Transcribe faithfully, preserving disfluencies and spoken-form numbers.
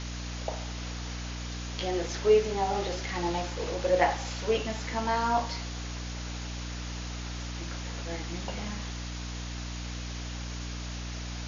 Again, the squeezing of them just kind of makes a little bit of that sweetness come out. Right in there.